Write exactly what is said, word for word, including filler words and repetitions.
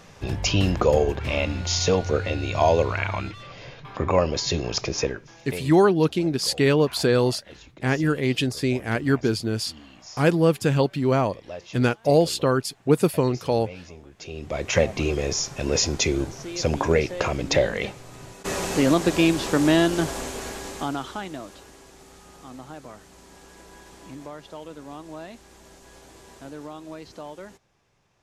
team gold and silver in the all-around. Grigori Massoud was considered. If you're looking to scale up sales at your agency, at your business, I'd love to help you out. And that all starts with a phone call. Amazing routine by Trent Demas and listen to some great commentary. The Olympic Games for men on a high note on the high bar. In bar Stalder the wrong way. Another wrong way Stalder.